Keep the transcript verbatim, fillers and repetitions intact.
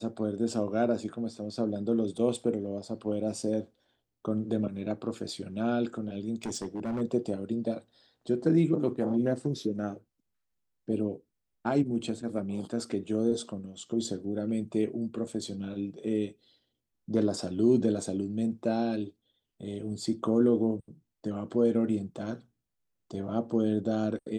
a poder desahogar, así como estamos hablando los dos, pero lo vas a poder hacer con, de manera profesional, con alguien que seguramente te va a brindar. Yo te digo lo que a mí me ha funcionado, pero hay muchas herramientas que yo desconozco y seguramente un profesional eh, de la salud, de la salud mental, eh, un psicólogo te va a poder orientar, te va a poder dar